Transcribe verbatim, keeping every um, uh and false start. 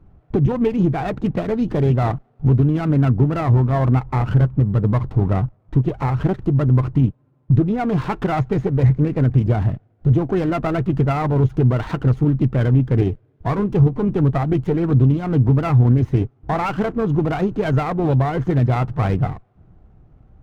तो जो मेरी हिदायत की पैरवी करेगा वो दुनिया में ना गुमराह होगा और ना आखिरत में बदबख्त होगा, क्योंकि आखिरत की बदबख्ती दुनिया में हक रास्ते से बहकने का नतीजा है। तो जो कोई अल्लाह ताला की किताब और उसके बरहक रसूल की पैरवी करे और उनके हुक्म के मुताबिक चले, वो दुनिया में गुमराह होने से और आखिरत में उस गुमराही के अजाब व वबाल से नजात पाएगा।